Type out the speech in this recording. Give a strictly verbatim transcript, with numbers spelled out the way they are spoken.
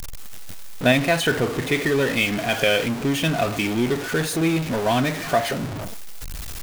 Lancaster took particular aim at the inclusion of the ludicrously moronic Prussian.